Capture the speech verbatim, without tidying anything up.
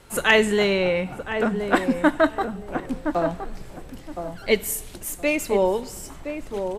Isley. Isley. Oh. It's Space Wolves. Space Wolves.